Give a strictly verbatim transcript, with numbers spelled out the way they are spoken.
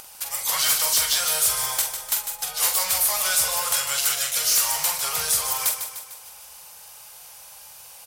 Quand j'ai tant que j'ai raison, j'entends mon fan raisonner, mais je dis que je suis en manque de raison.